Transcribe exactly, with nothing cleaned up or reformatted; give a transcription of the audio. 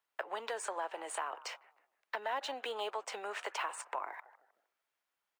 Windows eleven is out. Imagine being able to move the taskbar.